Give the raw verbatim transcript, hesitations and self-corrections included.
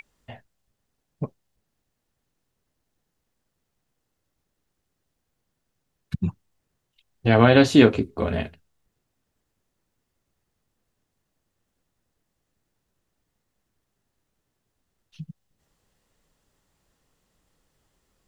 やばいらしいよ、結構ね。